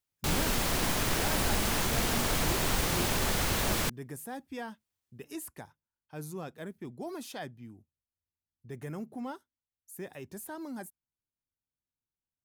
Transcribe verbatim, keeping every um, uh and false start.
Daga safiya da iska har zuwa ƙarfe goma sha biyu. Daga nan kuma sai a yi ta samun haske.